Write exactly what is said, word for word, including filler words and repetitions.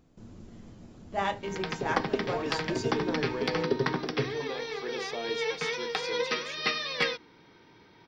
That is exactly what happened. Why is President Iran diplomat criticized restrict censorship?